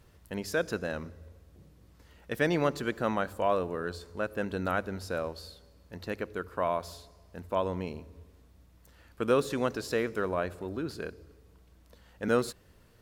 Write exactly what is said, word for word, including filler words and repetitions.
And he said to them, "If any want to become my followers, let them deny themselves and take up their cross and follow me. For those who want to save their life will lose it, and those